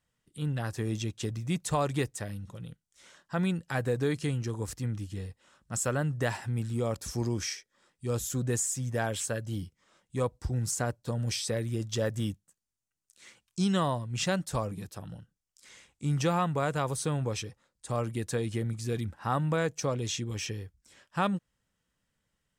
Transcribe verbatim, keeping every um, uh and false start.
این نتایجی که دیدی تارگت تعیین کنیم. همین عددهایی که اینجا گفتیم دیگه، مثلا ده میلیارد فروش یا سود سی درصدی یا پانصد تا مشتری جدید، اینا میشن تارگت همون. اینجا هم باید حواسمون باشه تارگت هایی که میگذاریم هم باید چالشی باشه، هم